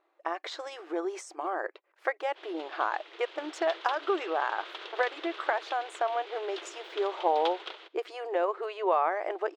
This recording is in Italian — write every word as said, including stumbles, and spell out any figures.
Actually really smart. Forget being hot. Get them to ugly laugh. Ready to crush on someone who makes you feel whole? If you know who you are and what